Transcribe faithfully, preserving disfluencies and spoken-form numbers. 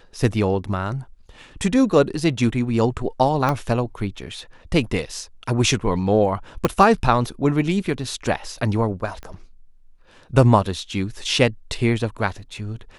said the old man. "To do good is a duty we owe to all our fellow creatures. Take this. I wish it were more, but five pounds will relieve your distress, and you are welcome." The modest youth shed tears of gratitude,